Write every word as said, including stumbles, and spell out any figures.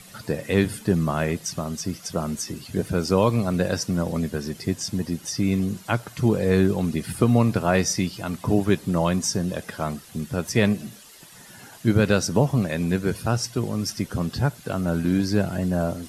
Der elfte Mai zweitausendzwanzig. Wir versorgen an der Essener Universitätsmedizin aktuell um die fünfunddreißig an Covid neunzehn erkrankten Patienten. Über das Wochenende befasste uns die Kontaktanalyse einer